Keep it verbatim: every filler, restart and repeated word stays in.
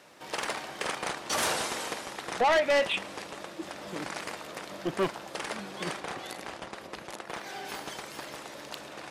Sorry, bitch!